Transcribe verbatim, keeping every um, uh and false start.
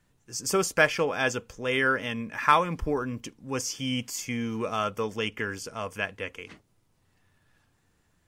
so special as a player, and how important was he to uh, the Lakers of that decade?